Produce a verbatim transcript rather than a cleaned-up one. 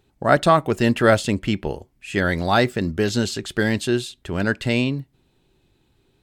where I talk with interesting people, sharing life and business experiences to entertain,